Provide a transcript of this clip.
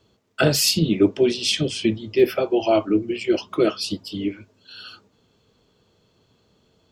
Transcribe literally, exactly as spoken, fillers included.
Ainsi, l'opposition se dit défavorable aux mesures coercitives.